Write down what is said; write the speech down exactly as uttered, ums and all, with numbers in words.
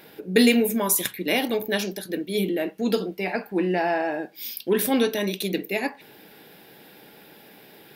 باللي موفمون سيركولير. دونك تنجم تخدم به البودر نتاعك ولا والفون دو تان ليكيد نتاعك.